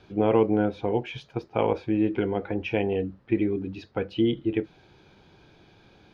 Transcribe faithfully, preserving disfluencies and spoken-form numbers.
Международное сообщество стало свидетелем окончания периода деспотии и репрессий.